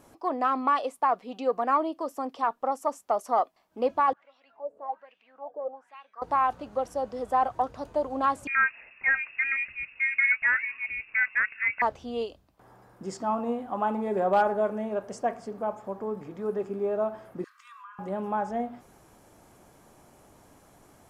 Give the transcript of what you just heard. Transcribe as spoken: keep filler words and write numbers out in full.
को नाममा यस्ता भिडियो बनाउनेको संख्या प्रशस्त छ। नेपाल प्रहरीको साइबर ब्युरोको अनुसार गत आर्थिक वर्ष दुई हजार अठहत्तर उनासी थिए। जिस्काउने, अमानवीय व्यवहार गर्ने र त्यस्ता किसिमका फोटो भिडियोदेखि लिएर वित्तीय माध्यममा चाहिँ